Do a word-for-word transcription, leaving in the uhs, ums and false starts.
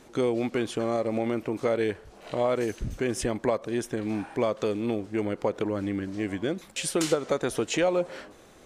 Că un pensionar, în momentul în care are pensia în plată, este în plată, nu eu mai poate lua nimeni, evident. Și solidaritatea socială,